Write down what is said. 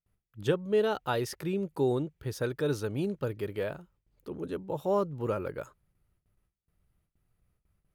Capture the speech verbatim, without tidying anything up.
जब मेरा ice cream cone फिसल कर ज़मीन पर गिर गया तो मुझे बहुत बुरा लगा।